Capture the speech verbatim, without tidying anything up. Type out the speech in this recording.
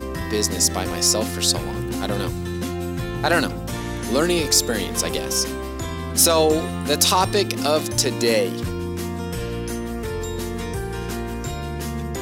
business by myself for so long. I don't know. I don't know. Learning experience, I guess. So the topic of today